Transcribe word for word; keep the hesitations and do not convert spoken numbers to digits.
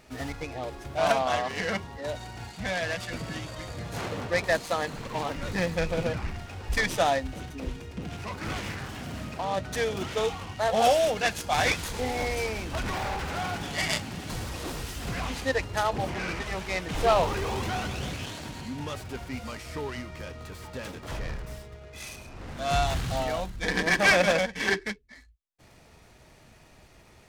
Anything else. Uh, my view. Yep. Yeah, that should be. Break that sign. Come on. Two signs. Oh, dude. Those, that oh, that's spike? Dang. You just did a combo from the video game itself. You must defeat my Shoryuken to stand a chance. Uh, uh.